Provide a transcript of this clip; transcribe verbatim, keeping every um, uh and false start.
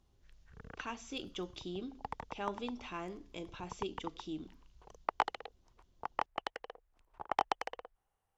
Parsick Joaquim, Kelvin Tan and Parsick Joaquim.